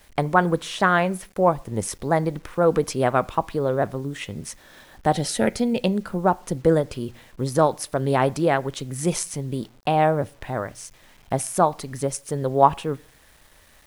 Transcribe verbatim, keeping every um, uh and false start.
and one which shines forth in the splendid probity of our popular revolutions, that a certain incorruptibility results from the idea which exists in the air of Paris, as salt exists in the water